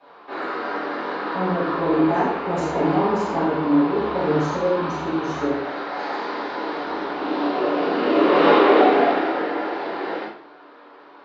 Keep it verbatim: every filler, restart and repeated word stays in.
En l'actualitat, l'espanyol està reconegut per la seva constitució.